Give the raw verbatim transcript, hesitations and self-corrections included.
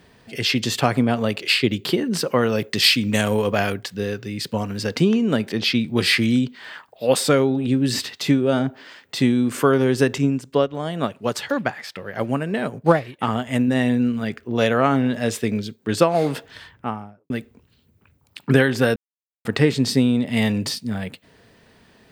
Is she just talking about like shitty kids, or like does she know about the the Spawn of Zateen? Like, did she was she also used to uh, to further Zateen's bloodline? Like, what's her backstory? I want to know. Right. Uh, and then like later on, as things resolve, uh, like there's a confrontation scene, and like